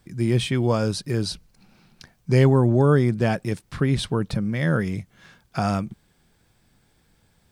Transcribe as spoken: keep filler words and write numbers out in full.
The issue was is they were worried that if priests were to marry, um,